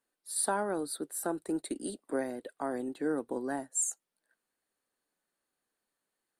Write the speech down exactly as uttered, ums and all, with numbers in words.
Sorrows with something to eat bred are endurable less.